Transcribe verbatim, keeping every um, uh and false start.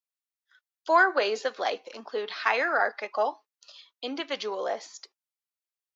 Four ways of life include hierarchical, individualist,